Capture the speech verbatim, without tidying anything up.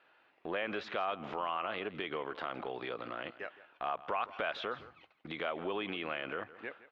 Landeskog, Vrana, he had a big overtime goal the other night. Yep. Uh, Brock Besser, you got Willie Nylander. Yep.